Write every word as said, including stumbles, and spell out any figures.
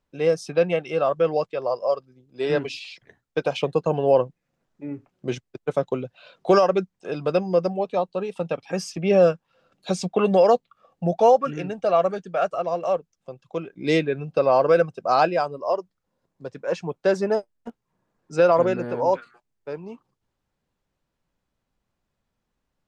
اللي هي السيدان، يعني ايه العربيه الواطيه اللي على الارض دي، اللي هي مم. مش فتح شنطتها من ورا، مم. مش بتترفع كلها. كل عربيه المدام مدام واطيه على الطريق، فانت بتحس بيها، بتحس بكل النقرات، مقابل مم. ان انت العربيه تبقى اتقل على الارض. فانت كل ليه؟ لان انت العربيه لما تبقى عاليه عن الارض ما تبقاش متزنه زي العربيه اللي تمام. بتبقى واطيه، فاهمني؟